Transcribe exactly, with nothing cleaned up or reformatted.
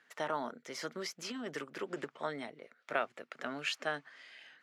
сторон. То есть вот мы с Димой друг друга дополняли, правда, потому что